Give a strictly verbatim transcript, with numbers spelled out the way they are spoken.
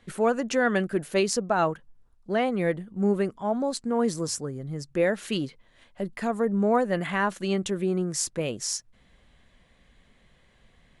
Before the German could face about, Lanyard, moving almost noiselessly in his bare feet, had covered more than half the intervening space.